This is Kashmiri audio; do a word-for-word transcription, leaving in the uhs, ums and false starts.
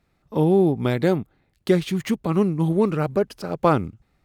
اوہ، میڈم، کیشو چُھ پنُن نوٚووُن ربڑ ژاپان۔